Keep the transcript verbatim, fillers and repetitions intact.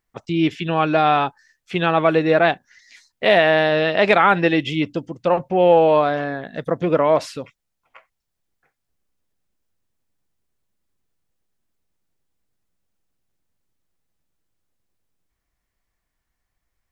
fino alla, fino alla Valle dei Re. È, è grande l'Egitto, purtroppo è, è proprio grosso.